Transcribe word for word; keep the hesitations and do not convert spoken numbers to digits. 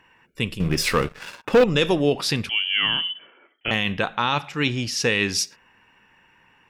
thinking this through. Paul never walks into a and uh, after he says,